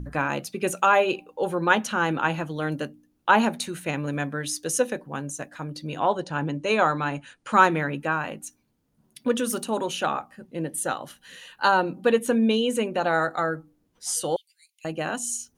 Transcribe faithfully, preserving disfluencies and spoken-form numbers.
guides because I over my time, I have learned that I have two family members, specific ones that come to me all the time, and they are my primary guides, which was a total shock in itself. Um, but it's amazing that our our soul, I guess,